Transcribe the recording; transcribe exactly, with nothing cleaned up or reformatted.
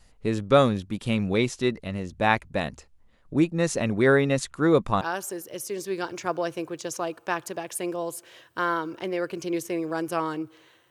His bones became wasted and his back bent. Weakness and weariness grew upon us as, as soon as we got in trouble, I think, with just like back-to-back singles, um, and they were continuously getting runs on.